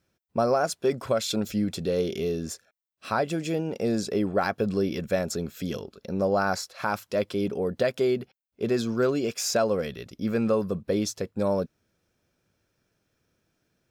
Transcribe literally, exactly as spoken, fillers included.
My last big question for you today is, hydrogen is a rapidly advancing field. In the last half decade or decade, it has really accelerated, even though the base technology